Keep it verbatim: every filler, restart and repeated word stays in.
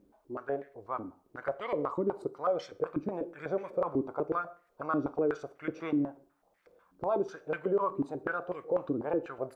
модель варм, на котором находится клавиша переключения режимов работы котла, она же клавиша включения, клавиша регулировки температуры контура горячего